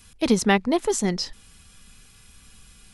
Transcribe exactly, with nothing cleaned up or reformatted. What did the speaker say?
It is magnificent.